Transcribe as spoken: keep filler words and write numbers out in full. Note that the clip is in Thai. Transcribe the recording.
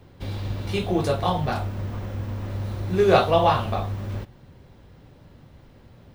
ที่กูจะต้องแบบเลือกระหว่างแบบ